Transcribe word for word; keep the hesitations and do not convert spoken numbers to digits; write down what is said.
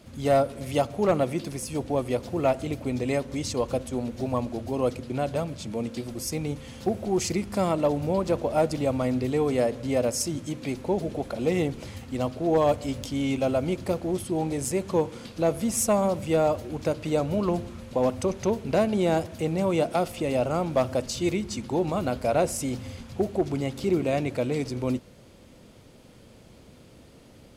ya vyakula na vitu visivyokuwa vyakula ili kuendelea kuishi wakati wa mgumu wa mgogoro wa kibinadamu jimboni Kivu Kusini, huku shirika la Umoja kwa ajili ya maendeleo ya D R C I P E C O huko Kalehe inakuwa ikilalamika kuhusu ongezeko la visa vya utapiamlo kwa watoto ndani ya eneo ya afya ya Ramba, Kachiri, Chigoma na Karasi huko Bunyakiri wilayani Kalehe jimboni